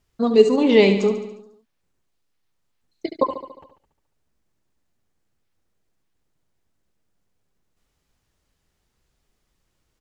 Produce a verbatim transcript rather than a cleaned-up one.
do mesmo jeito. Tipo,